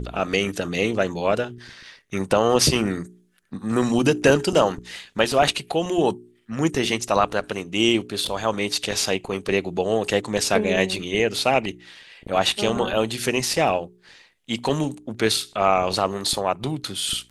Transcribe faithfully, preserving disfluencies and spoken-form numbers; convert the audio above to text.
amém também, vai embora. Então, assim, não muda tanto não. Mas eu acho que como muita gente tá lá para aprender, o pessoal realmente quer sair com um emprego bom, quer começar a ganhar Sim. dinheiro, sabe? Eu acho que é, uma, é Aham. um diferencial. E como o pesso- ah, os alunos são adultos,